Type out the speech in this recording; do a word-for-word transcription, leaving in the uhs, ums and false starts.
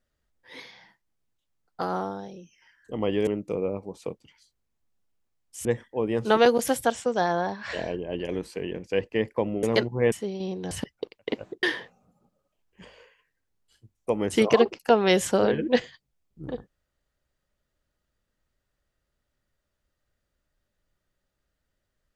Ay, La mayoría de todas vosotras. Les odian no su... me gusta estar sudada. Ya, ya, ya lo sé, ya lo sé. Es que es como una Que- mujer Sí, no sé. Sí, creo comenzó. que comezón. ¿Eh?